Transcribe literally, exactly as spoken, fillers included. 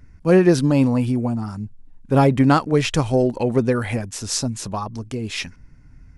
But it is mainly, he went on, that I do not wish to hold over their heads a sense of obligation.